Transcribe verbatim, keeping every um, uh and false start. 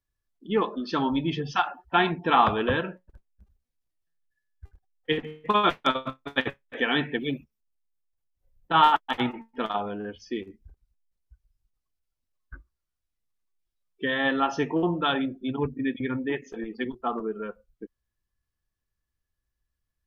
io, diciamo, mi dice time traveler e poi vabbè, chiaramente quindi time traveler, sì, che è la seconda in, in ordine di grandezza che mi sei contato per, per